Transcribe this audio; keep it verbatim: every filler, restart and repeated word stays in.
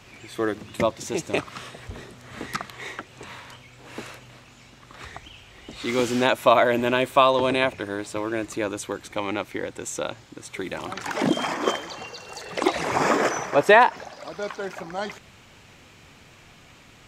We sort of developed a system. She goes in that far, and then I follow in after her. So we're gonna see how this works coming up here at this uh, this tree down. What's that? I bet there's some nice.